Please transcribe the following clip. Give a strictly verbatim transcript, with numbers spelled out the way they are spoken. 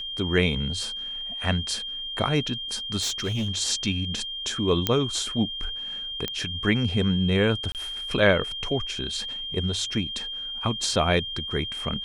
the reins and guided the strange steed to a low swoop that should bring him near the flare of torches in the street outside the great front